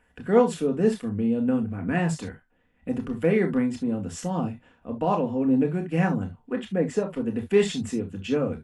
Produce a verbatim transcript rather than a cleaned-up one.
The girls fill this for me unknown to my master, and the purveyor brings me on the sly a bottle holding a good gallon, which makes up for the deficiency of the jug.